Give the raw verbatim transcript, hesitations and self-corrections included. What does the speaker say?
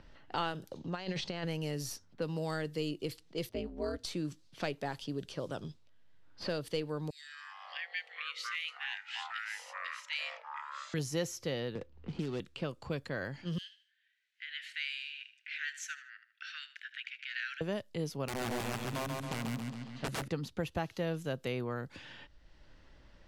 Um, my understanding is the more they, if if they were to fight back, he would kill them. So if they were more... I remember you saying that. If, if they resisted, he would kill quicker. Mm-hmm. And if they had some hope that they could get out of it, is what I'm from the victim's perspective, that they were